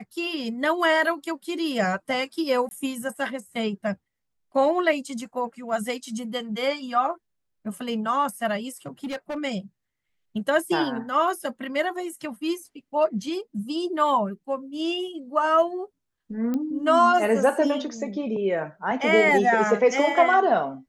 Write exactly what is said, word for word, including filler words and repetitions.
que não era o que eu queria, até que eu fiz essa receita com o leite de coco e o azeite de dendê, e ó, eu falei, nossa, era isso que eu queria comer. Então, assim, tá. nossa, a primeira vez que eu fiz ficou divino. Eu comi igual... Hum, nossa, era exatamente assim, o que você queria. Ai, que era, delícia. E você fez com era... camarão.